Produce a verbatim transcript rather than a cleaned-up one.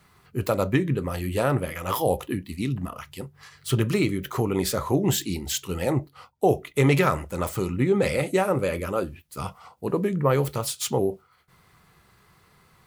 Utan där byggde man ju järnvägarna rakt ut i vildmarken. Så det blev ju ett kolonisationsinstrument och emigranterna följde ju med järnvägarna ut. Va? Och då byggde man ju oftast små